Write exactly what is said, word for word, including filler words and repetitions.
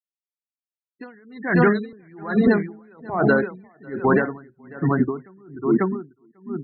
将人民战争与完全无越化的世界国家的问题，这么多争论、多争论、争论。